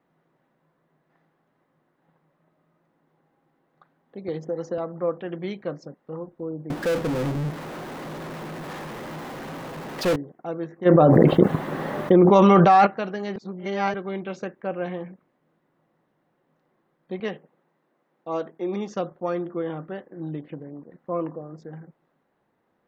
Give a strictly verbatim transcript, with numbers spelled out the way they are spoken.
ठीक है। इस तरह से आप डॉटेड भी कर सकते हो, कोई दिक्कत नहीं। चलिए अब इसके बाद देखिए, इनको हम लोग डार्क कर देंगे जिसमें यहाँ को इंटरसेक्ट कर रहे हैं, ठीक है। और इन्हीं सब पॉइंट को यहाँ पे लिख देंगे कौन कौन से हैं।